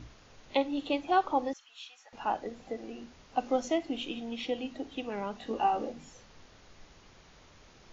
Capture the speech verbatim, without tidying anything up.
And he can tell common species apart instantly, a process which initially took him around two hours.